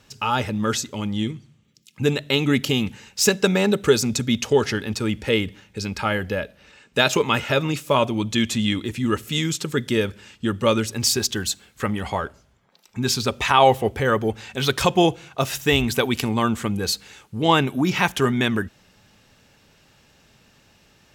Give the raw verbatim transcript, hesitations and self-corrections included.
I had mercy on you." Then the angry king sent the man to prison to be tortured until he paid his entire debt. That's what my heavenly Father will do to you if you refuse to forgive your brothers and sisters from your heart. And this is a powerful parable. And there's a couple of things that we can learn from this. One, we have to remember